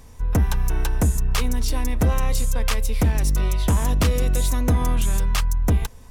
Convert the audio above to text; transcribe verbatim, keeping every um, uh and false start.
И ночами плачет, пока тихо спишь. А ты точно нужен.